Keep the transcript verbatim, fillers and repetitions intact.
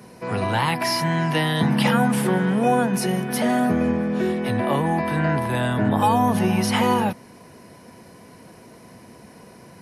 Relax and then count from one to ten and open them, all these have